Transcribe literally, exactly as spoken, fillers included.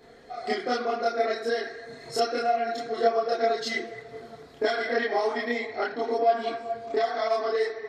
कीर्तन बंद करायचे, सत्यनारायणाची पूजा बंद करायची. त्या ठिकाणी माऊलींनी आणि तुकोबांनी त्या काळामध्ये